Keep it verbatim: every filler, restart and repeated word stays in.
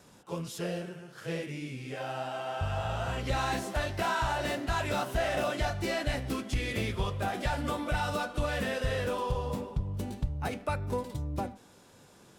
Conserjería. Ya está el calendario a cero, ya tienes tu chirigota, ya has nombrado a tu heredero. Ay, Paco, Paco.